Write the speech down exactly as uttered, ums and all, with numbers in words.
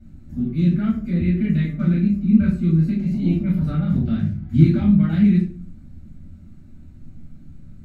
तो aircraft carrier के deck पर लगी तीन रस्सियों में से किसी एक में फंसाना होता है। ये काम बड़ा ही